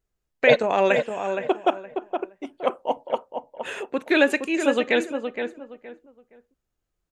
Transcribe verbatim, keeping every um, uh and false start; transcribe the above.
Peito alle. Peito alle. Mutta kyllä se kissasukelsi.